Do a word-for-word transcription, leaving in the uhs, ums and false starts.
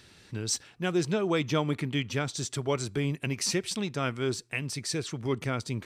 Now, there's no way, John, we can do justice to what has been an exceptionally diverse and successful broadcasting